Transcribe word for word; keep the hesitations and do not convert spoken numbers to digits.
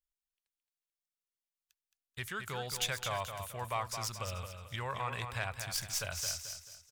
If your goals check off the four boxes above, you're on a path to success.